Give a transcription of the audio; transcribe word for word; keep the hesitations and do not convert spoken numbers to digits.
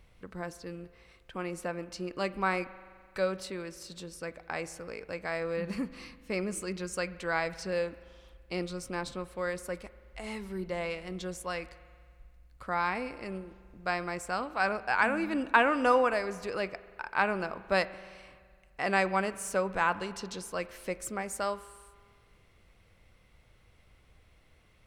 depressed in twenty seventeen. Like, my go-to is to just, like, isolate. Like, I would famously just, like, drive to Angeles National Forest, like, every day and just, like, cry and by myself. I don't I don't even I don't know what I was doing. Like, I don't know. But and I wanted so badly to just, like, fix myself